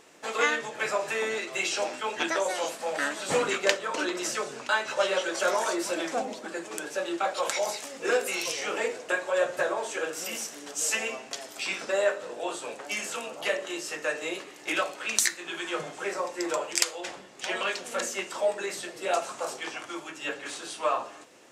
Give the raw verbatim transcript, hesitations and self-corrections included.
Je voudrais vous présenter des champions de danse en France. Ce sont les gagnants de l'émission Incroyable Talent. Et savez-vous, peut-être vous ne saviez pas qu'en France, l'un des jurés d'Incroyable Talent sur M six, c'est Gilbert Rozon. Ils ont gagné cette année et leur prix c'était de venir vous présenter leur numéro. J'aimerais que vous fassiez trembler ce théâtre parce que je peux vous dire que ce soir,